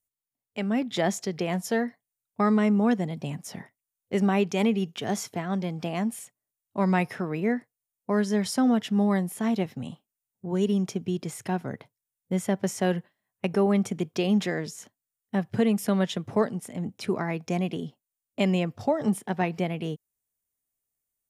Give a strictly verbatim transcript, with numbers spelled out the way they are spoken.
Am I just a dancer, or am I more than a dancer? Is my identity just found in dance, or my career? Or is there so much more inside of me, waiting to be discovered? This episode, I go into the dangers of putting so much importance into our identity and the importance of identity